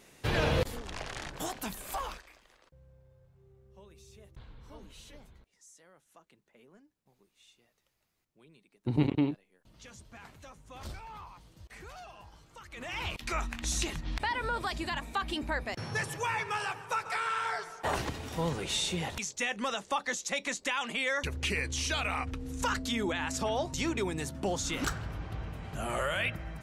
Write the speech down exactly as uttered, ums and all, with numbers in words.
What the fuck? Holy shit. Holy shit. Sarah fucking Palin? Holy shit. We need to get the fuck out of here. Just back the fuck off! Cool! Fucking A! Ugh, shit! Better move like you got a fucking purpose! This way, motherfuckers! Holy shit. These dead motherfuckers take us down here? Of kids, shut up! Fuck you, asshole! You doing this bullshit. Alright.